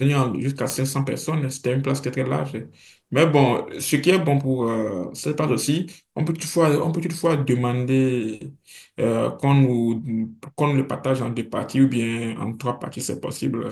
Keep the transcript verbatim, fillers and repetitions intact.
réunir jusqu'à cinq cents personnes. C'était une place qui est très large. Mais bon, ce qui est bon pour euh, cette place aussi, on peut toutefois, on peut toutefois demander euh, qu'on nous, qu'on le partage en deux parties ou bien en trois parties, c'est possible.